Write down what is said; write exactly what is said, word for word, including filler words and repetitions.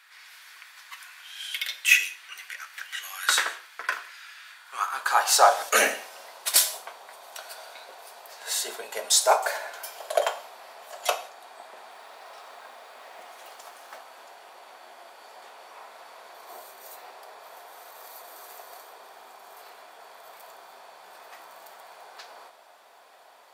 Cheap, nip it up the pliers. Right, okay, so let's see if we can get them stuck.